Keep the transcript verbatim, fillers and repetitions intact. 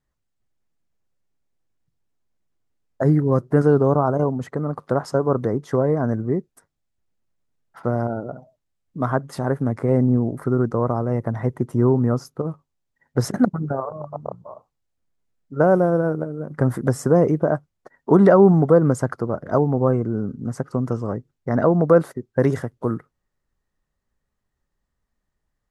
ايوه، نزلوا يدوروا عليا، والمشكله إن انا كنت رايح سايبر بعيد شويه عن البيت، فما حدش عارف مكاني وفضلوا يدوروا عليا. كان حته يوم يا اسطى. بس احنا كنا آه، لا لا لا لا لا كان في، بس بقى ايه بقى. قول لي اول موبايل مسكته بقى، اول موبايل مسكته وانت صغير، يعني اول موبايل في تاريخك كله.